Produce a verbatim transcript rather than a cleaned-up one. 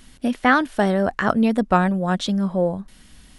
They found Fido out near the barn watching a hole.